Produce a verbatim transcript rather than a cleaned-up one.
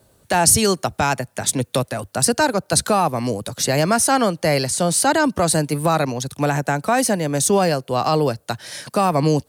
tämä silta päätettäisiin nyt toteuttaa. Se tarkoittaisi kaavamuutoksia. Ja mä sanon teille, se on sadan prosentin varmuus, että kun me lähdetään Kaisaniemen suojeltua aluetta kaavamuuttaa,